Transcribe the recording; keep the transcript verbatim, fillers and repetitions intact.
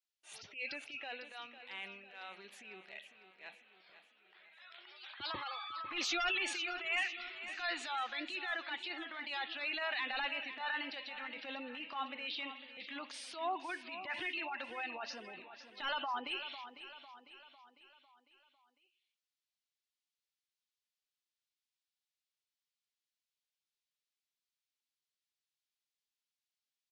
Theatres Ki Kaludam, and uh, we'll see you there. Yeah. Hello, hello. We'll surely see you there because uh, Venki garu cut chesinatuvanti aa trailer and alage Sitara nunchi vacchetuvanti film mee combination, it looks so good. We definitely want to go and watch the movie. Chala baagundi.